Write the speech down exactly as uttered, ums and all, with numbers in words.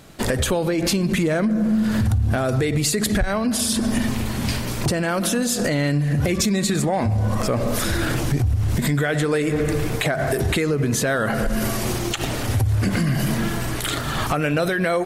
At twelve eighteen p.m., uh, baby six pounds, ten ounces, and eighteen inches long. So we congratulate Caleb and Sarah. On another note,